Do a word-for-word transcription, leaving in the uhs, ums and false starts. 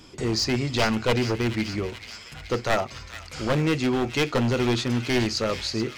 ऐसे ही जानकारी भरे वीडियो तथा वन्य जीवों के कंजर्वेशन के हिसाब से